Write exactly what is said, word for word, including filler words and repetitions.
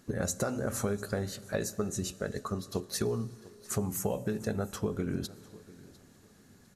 Er ist dann erfolgreich, als man sich bei der Konstruktion vom Vorbild der Natur gelöst hat.